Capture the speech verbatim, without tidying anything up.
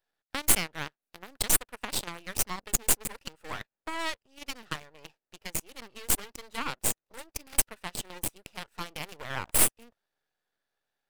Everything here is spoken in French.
I'm Sandra, and I'm just the professional your small business was looking for. But you didn't hire me because you didn't use LinkedIn Jobs. LinkedIn has professionals you can't find anywhere else.